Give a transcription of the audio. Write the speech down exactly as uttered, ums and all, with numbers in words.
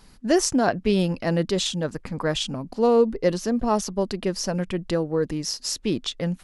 This not being an edition of the Congressional Globe, it is impossible to give Senator Dilworthy's speech in